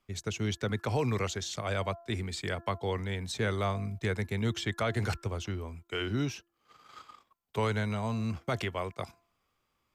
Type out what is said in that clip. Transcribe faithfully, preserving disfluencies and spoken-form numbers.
niistä syistä, mitkä Hondurasissa ajavat ihmisiä pakoon, niin siellä on tietenkin yksi kaiken kattava syy on köyhyys. Toinen on väkivalta.